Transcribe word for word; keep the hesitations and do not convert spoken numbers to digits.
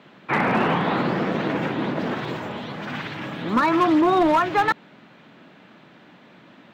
お前ももう終わりだな。